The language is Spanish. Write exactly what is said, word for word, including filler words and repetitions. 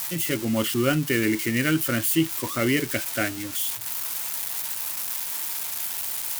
como ayudante del general Francisco Javier Castaños.